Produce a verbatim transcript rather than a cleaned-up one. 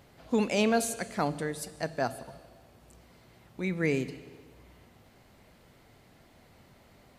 whom Amos encounters at Bethel. We read,